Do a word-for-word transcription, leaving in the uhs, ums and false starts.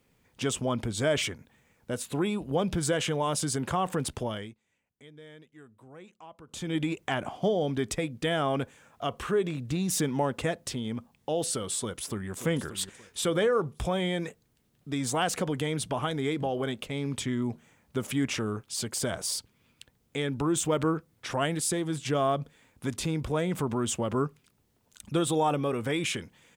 just one possession. That's three one-possession losses in conference play, and then your great opportunity at home to take down a pretty decent Marquette team also slips through your fingers. So they are playing these last couple of games behind the eight ball when it came to the future success. And Bruce Weber trying to save his job, the team playing for Bruce Weber, there's a lot of motivation